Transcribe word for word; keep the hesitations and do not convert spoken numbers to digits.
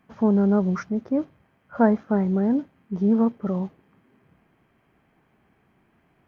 Фононавушників Hi-Fi Man Diva Pro.